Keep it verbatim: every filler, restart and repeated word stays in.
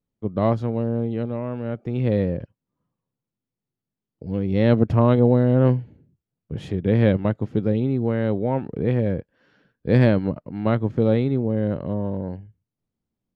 Dawson wearing Under Armour. I think he had one of Jan Vertonghen wearing them. But shit, they had Michael Fellaini wearing warm. They had they had Michael Fellaini wearing um